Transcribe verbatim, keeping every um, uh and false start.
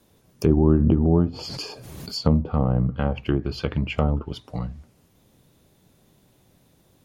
They were divorced some time after the second child was born.